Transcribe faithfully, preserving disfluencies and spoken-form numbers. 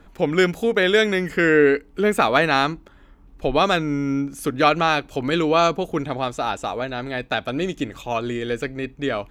ผมลืมพูดไปเรื่องนึงคือเรื่องสระว่ายน้ำผมว่ามันสุดยอดมากผมไม่รู้ว่าพวกคุณทำความสะอาดสระว่ายน้ำไงแต่มันไม่มีกลิ่นคลอรีนเลยสักนิดเดียว